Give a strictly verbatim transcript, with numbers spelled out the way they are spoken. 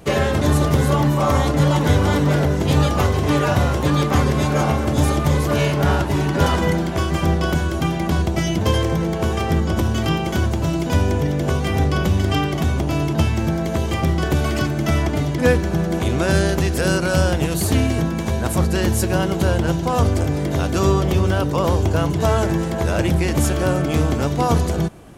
Nous sommes tous enfants de la même mère. Il n'y a pas de miracle, il n'y a pas de miracle. Nous sommes tous des navigants. Che il Mediterraneo sia una fortezza che non te ne porta, ad ognuna può campare la ricchezza che ognuna porta.